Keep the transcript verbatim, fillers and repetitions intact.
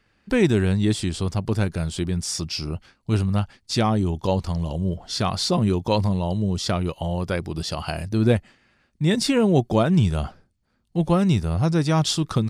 对的人也许说他不太敢随便辞职，为什么呢？家有高堂老木，下上有高堂老木，下有嗷嗷待哺的小孩，对不对？年轻人我管你的，我管你的，他在家吃啃